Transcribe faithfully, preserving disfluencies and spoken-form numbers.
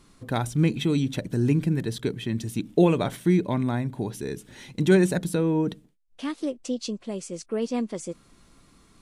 Make sure you check the link in the description to see all of our free online courses. Enjoy this episode. Catholic teaching places great emphasis.